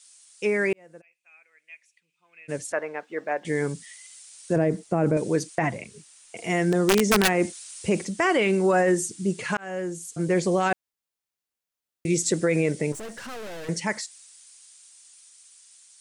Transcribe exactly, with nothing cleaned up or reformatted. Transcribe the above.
area that I thought, or next component of setting up your bedroom that I thought about was bedding. And the reason I picked bedding was because um, there's a lot of ways to bring in things like color and texture